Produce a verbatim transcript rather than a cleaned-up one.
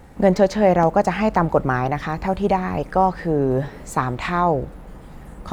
เงินชดเชยเราก็จะให้ตามกฎหมายนะคะเท่าที่ได้ก็คือสามเท่า